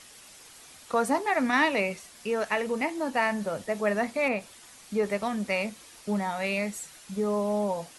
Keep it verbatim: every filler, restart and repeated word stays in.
Cosas normales y o- algunas no tanto. ¿Te acuerdas que yo te conté una vez, yo